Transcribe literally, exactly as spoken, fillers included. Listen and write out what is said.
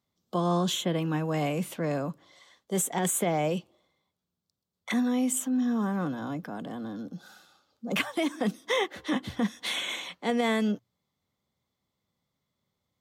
bullshitting my way through this essay. And I somehow, I don't know, I got in and I got in. And then